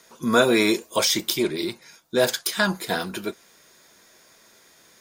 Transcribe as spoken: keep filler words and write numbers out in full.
Moe Oshikiri left CamCam to become